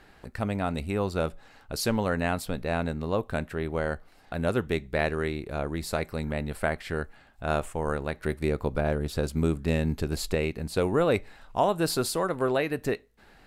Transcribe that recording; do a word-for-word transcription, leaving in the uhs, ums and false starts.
coming on the heels of a similar announcement down in the Lowcountry where another big battery uh, recycling manufacturer uh, for electric vehicle batteries has moved into the state. And so really, all of this is sort of related to